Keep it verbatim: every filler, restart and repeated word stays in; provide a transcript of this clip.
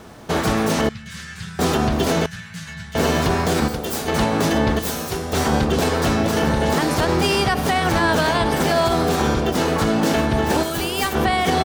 Ens van dir de fer una versió, volíem fer-ho